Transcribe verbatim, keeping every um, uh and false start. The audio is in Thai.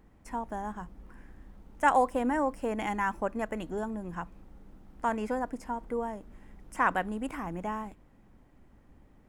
ชอบแล้วล่ะค่ะจะโอเคไม่โอเคในอนาคตเนี่ยเป็นอีกเรื่องหนึ่งครับตอนนี้ช่วยรับผิดชอบด้วยฉากแบบนี้พี่ถ่ายไม่ได้